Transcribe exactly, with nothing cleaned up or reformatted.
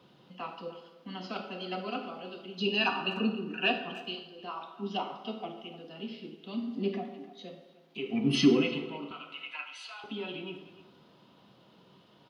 una sorta di laboratorio dove generare, produrre, partendo da usato, partendo da rifiuto, le cartucce. Evoluzione che porta all'attività di Sappi all'inizio.